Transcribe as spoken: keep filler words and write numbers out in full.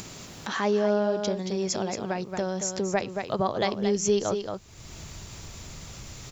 hire journalists or like writers to write about like music or